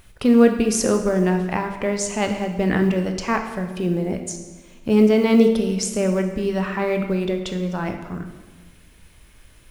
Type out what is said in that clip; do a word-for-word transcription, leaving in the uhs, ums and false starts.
Kenwood be sober enough after his head had been under the tap for a few minutes, and in any case there would be the hired waiter to rely upon.